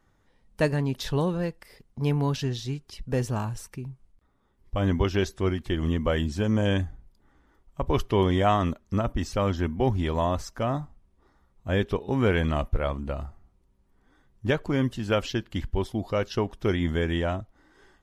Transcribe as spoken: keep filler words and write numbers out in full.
tak ani človek nemôže žiť bez lásky. Pane Bože, stvoriteľu neba i zeme, apoštol Ján napísal, že Boh je láska a je to overená pravda. Ďakujem ti za všetkých poslucháčov, ktorí veria,